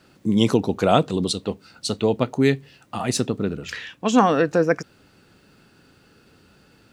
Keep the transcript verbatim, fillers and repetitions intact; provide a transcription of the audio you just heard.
niekoľkokrát, lebo sa to, sa to opakuje a aj sa to predraží. Možno to je tak